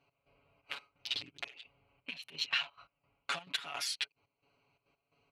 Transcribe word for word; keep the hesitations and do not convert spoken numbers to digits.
Ich liebe dich. Ich dich auch. Kontrast.